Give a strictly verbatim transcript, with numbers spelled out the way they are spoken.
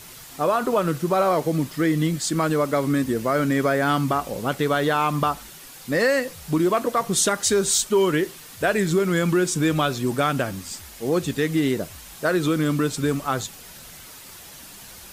abantu bano tubalabako mu training simanyi wa government evaayo nebayamba oba tebayamba naye buli batuka ku success story that is when we embrace them as Ugandans oba okitegeera that is when we embrace them as